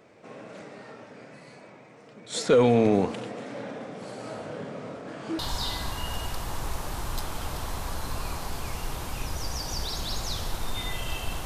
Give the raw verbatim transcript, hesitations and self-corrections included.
استووا.